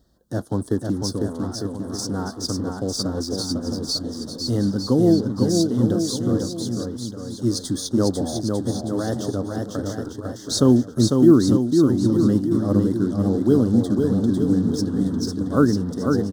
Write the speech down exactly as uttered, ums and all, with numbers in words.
F one fifty and so on. It's not some of the full-size S U Vs. And the goal of the stand-up strike is to snowball, and ratchet up the pressure. So, in theory, it would make the automakers more willing to willing to win these demands at the bargaining table.